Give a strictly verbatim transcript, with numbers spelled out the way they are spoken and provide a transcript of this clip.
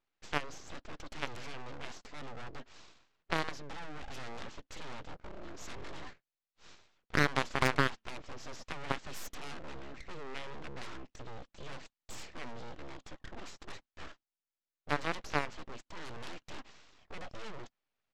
fanns ett litet äldrehem i West Hollywood. Deras bro rinner för tredje gången senare. Bandet får en gata finns så stora festhögar med skillmängd och brant vit luft omgivna till kolsvarta. De tar upp sig för ett nytt ölmärke och det är